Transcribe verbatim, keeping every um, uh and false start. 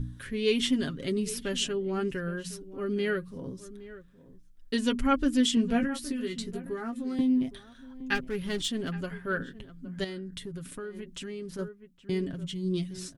creation of any special wonders or miracles, is a proposition better suited to the groveling apprehension of the herd than to the fervid dreams of men of genius.